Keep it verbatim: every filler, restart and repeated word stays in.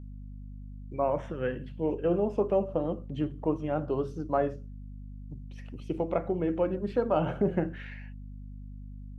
Nossa, velho. Tipo, eu não sou tão fã de cozinhar doces, mas se for pra comer, pode me chamar.